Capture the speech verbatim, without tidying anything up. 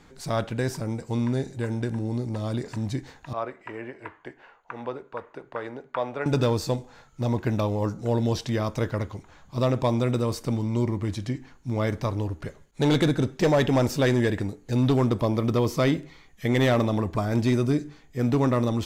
Saturday Sunday ഒന്ന് രണ്ട് മൂന്ന് നാല് അഞ്ച് ആറ് ഏഴ് എട്ട് ഒമ്പത് പത്ത് പതിനൊന്ന് പന്ത്രണ്ട് ദിവസം നമുക്കുണ്ടാവും ഓൾമോസ്റ്റ് യാത്ര കിടക്കും. അതാണ് പന്ത്രണ്ട് ദിവസത്തെ മുന്നൂറ് രൂപ വെച്ചിട്ട് മൂവായിരത്തി അറുന്നൂറ് റുപ്യ. നിങ്ങൾക്കിത് കൃത്യമായിട്ട് മനസ്സിലായി എന്ന് വിചാരിക്കുന്നു. എന്തുകൊണ്ട് പന്ത്രണ്ട് ദിവസമായി, എങ്ങനെയാണ് നമ്മൾ പ്ലാൻ ചെയ്തത്, എന്തുകൊണ്ടാണ് നമ്മൾ